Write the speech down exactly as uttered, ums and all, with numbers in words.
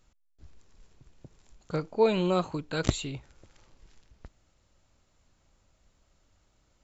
какой нахуй такси